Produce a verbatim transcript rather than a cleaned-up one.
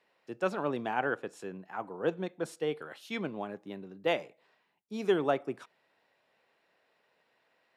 It doesn't really matter if it's an algorithmic mistake or a human one at the end of the day. Either likely